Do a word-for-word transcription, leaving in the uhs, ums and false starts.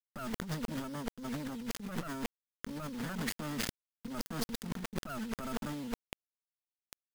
para